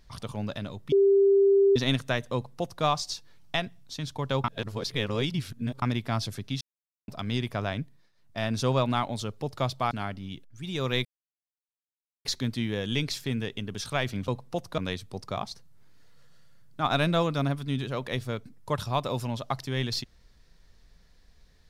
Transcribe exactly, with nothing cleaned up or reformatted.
achtergronden en opinie. Is enige tijd ook podcasts en sinds kort ook de Voice die Amerikaanse verkiezingen Amerika-lijn. En zowel naar onze podcastpagina, naar die videoreeks kunt u uh, links vinden in de beschrijving. Ook podcast van deze podcast. Nou, Arendo, dan hebben we het nu dus ook even kort gehad over onze actuele